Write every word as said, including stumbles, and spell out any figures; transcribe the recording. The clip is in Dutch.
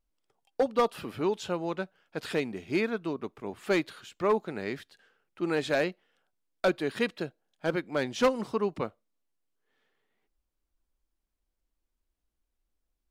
opdat vervuld zou worden hetgeen de Heere door de profeet gesproken heeft, toen hij zei: uit Egypte heb ik mijn zoon geroepen.